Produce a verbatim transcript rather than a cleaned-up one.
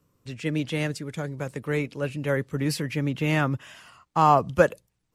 to Jimmy Jams. You were talking about the great legendary producer Jimmy Jam. Uh, but